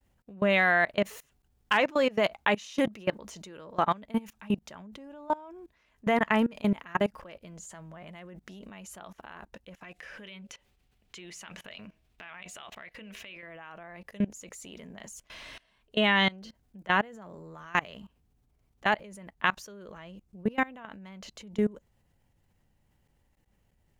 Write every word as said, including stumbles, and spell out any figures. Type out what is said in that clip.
where if I believe that I should be able to do it alone, and if I don't do it alone, then I'm inadequate in some way, and I would beat myself up if I couldn't do something by myself, or I couldn't figure it out, or I couldn't succeed in this. And that is a lie. That is an absolute lie. We are not meant to do